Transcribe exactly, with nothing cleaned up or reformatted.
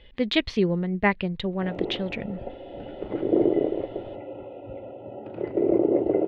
The gypsy woman beckoned to one of the children.